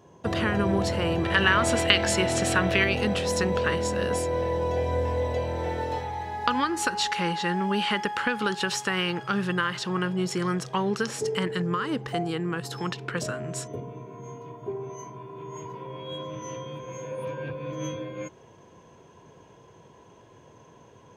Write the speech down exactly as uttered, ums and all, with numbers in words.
The paranormal team allows us access to some very interesting places. On one such occasion, we had the privilege of staying overnight in one of New Zealand's oldest and, in my opinion, most haunted prisons.